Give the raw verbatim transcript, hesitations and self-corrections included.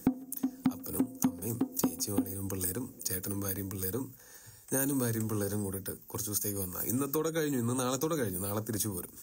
അപ്പനും അമ്മയും ചേച്ചിയും അളിയും പിള്ളേരും ചേട്ടനും ഭാര്യയും പിള്ളേരും ഞാനും ഭാര്യയും പിള്ളേരും കൂടിയിട്ട് കുറച്ച് ദിവസത്തേക്ക് വന്നാൽ ഇന്നത്തോടെ കഴിഞ്ഞു. ഇന്ന് നാളത്തോടെ കഴിഞ്ഞു. നാളെ തിരിച്ചു പോരും.